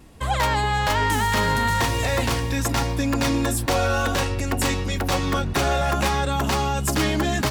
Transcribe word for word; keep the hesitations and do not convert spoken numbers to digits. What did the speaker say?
Hey, there's nothing in this world that can take me from my girl. I got a heart screaming.